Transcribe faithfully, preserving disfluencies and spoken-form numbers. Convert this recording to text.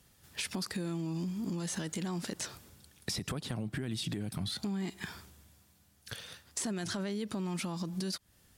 Je pense qu'on on va s'arrêter là en fait. C'est toi qui as rompu à l'issue des vacances ? Ouais. Ça m'a travaillé pendant genre deux,